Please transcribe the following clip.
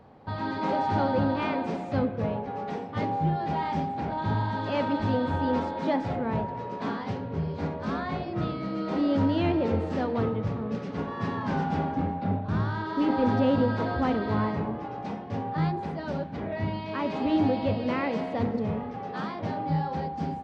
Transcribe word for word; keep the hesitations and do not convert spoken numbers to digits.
Just holding hands is so great. I'm sure that it's love. Everything seems just right. I wish I knew. Being near him is so wonderful. We've been dating for quite a while. I'm so afraid. I dream we'd get married someday.